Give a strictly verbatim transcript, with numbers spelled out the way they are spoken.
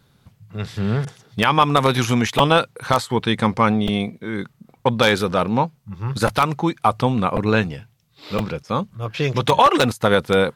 Mhm. Ja mam nawet już wymyślone hasło tej kampanii y, oddaję za darmo. Mhm. Zatankuj atom na Orlenie. Dobre, co? No pięknie. Bo to Orlen stawia te